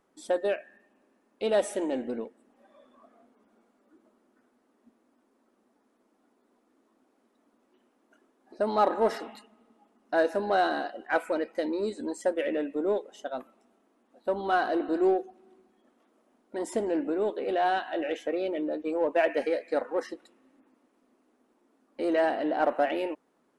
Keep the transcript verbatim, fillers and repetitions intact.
سبع إلى سن البلوغ. ثم الرشد آه ثم عفوا التمييز من سبع إلى البلوغ شغل، ثم البلوغ من سن البلوغ إلى العشرين الذي هو بعده يأتي الرشد إلى الأربعين.